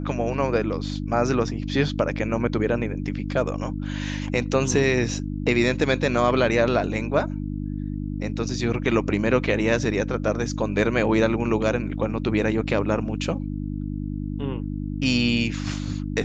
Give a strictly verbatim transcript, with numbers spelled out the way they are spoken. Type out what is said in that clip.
como uno de los más de los egipcios para que no me tuvieran identificado, ¿no? Entonces, mm. evidentemente no hablaría la lengua. Entonces yo creo que lo primero que haría sería tratar de esconderme o ir a algún lugar en el cual no tuviera yo que hablar mucho. Mm. Y